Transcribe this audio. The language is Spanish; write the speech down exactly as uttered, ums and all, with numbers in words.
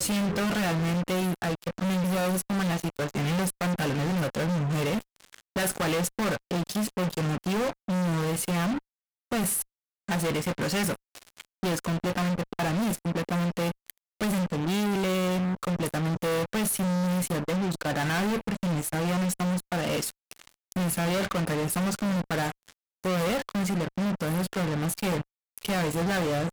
siento realmente, y hay que ponerse a veces como en la situación en los pantalones de otras mujeres, las cuales por X o Y motivo no desean pues hacer ese proceso. Y es completamente, para mí es completamente pues entendible, completamente pues sin necesidad de juzgar a nadie, porque en esta vida no estamos para eso. En esta vida al contrario estamos como para poder conciliar con todos esos problemas que, que a veces la vida